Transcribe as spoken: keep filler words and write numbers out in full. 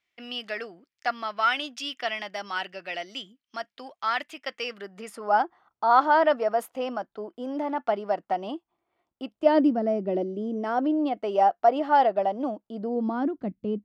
ಎಂಎಸ್ಎಂಇಗಳು ತಮ್ಮ ವಾಣಿಜ್ಯೀಕರಣದ ಮಾರ್ಗಗಳಲ್ಲಿ ಮತ್ತು ಆರ್ಥಿಕತೆ ವೃದ್ಧಿಸುವ ಆಹಾರ ವ್ಯವಸ್ಥೆ ಮತ್ತು ಇಂಧನ ಪರಿವರ್ತನೆ, ಇತ್ಯಾದಿ ವಲಯಗಳಲ್ಲಿ ನಾವೀನ್ಯತೆಯ ಪರಿಹಾರಗಳನ್ನು ಇದು ಮಾರುಕಟ್ಟೆ